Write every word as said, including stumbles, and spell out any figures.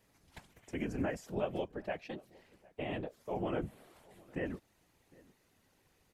So it gives a nice level of protection. And I want to then